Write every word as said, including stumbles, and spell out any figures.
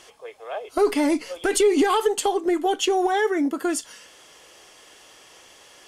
Quite right. Okay, so but you, you haven't told me what you're wearing, because